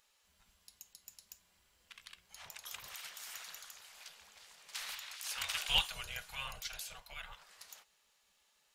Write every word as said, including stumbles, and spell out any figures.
Salve Bolt, vuol dire che qua non ce ne sono cover.